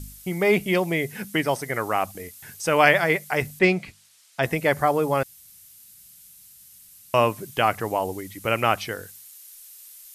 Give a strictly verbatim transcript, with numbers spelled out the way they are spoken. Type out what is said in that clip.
he may heal me, but he's also going to rob me. So I, I, I think I think I probably want to of Doctor Waluigi, but I'm not sure.